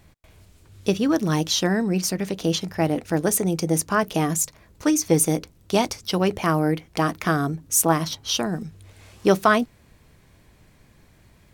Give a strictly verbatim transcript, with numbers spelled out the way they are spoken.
If you would like SHRM recertification credit for listening to this podcast, please visit getjoypowered.com slash SHRM. You'll find